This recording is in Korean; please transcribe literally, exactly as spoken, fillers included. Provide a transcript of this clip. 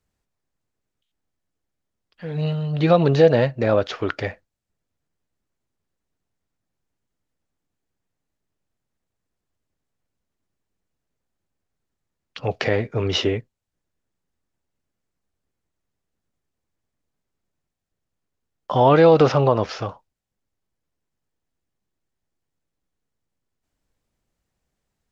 음, 네가 문제네. 내가 맞춰볼게. 오케이, 음식. 어려워도 상관없어.